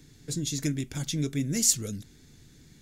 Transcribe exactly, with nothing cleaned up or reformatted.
She's going to be patching up in this run.